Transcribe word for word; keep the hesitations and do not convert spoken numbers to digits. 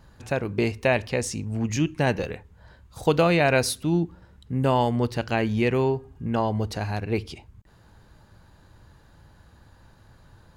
و بهتر کسی وجود نداره. خدای ارسطو نامتغیر و نامتحرکه.